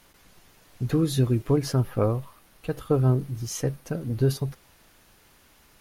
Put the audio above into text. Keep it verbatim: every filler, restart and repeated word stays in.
douze rue Paul Saint-Fort, quatre-vingt-dix-sept, deux cent